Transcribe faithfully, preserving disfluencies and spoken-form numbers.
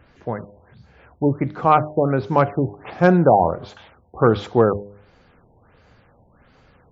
point. We could cost them as much as ten dollars per square